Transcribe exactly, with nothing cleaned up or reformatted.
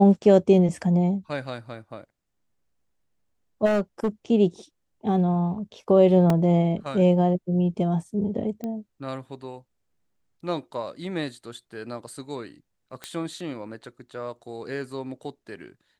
音響っていうんですかね。はいはいはいはい。はくっきりき、あの、聞こえるので、はい。映画で見てますね、大体。なるほど。なんかイメージとしてなんかすごいアクションシーンはめちゃくちゃこう映像も凝ってる